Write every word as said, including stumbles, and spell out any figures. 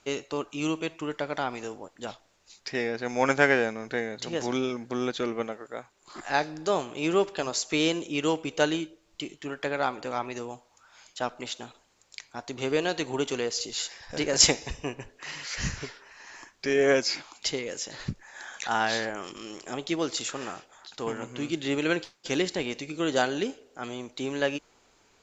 এ তোর ইউরোপের ট্যুরের টাকাটা আমি দেবো, যা। ঠিক আছে, মনে থাকে যেন, ঠিক আছে, ঠিক আছে, ভুল ভুললে চলবে না কাকা। একদম। ইউরোপ কেন, স্পেন, ইউরোপ, ইতালি, টি- ট্যুরের টাকাটা আমি তোকে আমি দেবো, চাপ নিস না। আর তুই ভেবে না তুই ঘুরে চলে এসেছিস, ঠিক আছে। ঠিক আছে। ঠিক আছে। আর উম, আমি কি বলছি শোন না, তোর হুম তুই হুম। কি ড্রিম ইলেভেন খেলিস নাকি? তুই কি করে জানলি আমি টিম লাগি?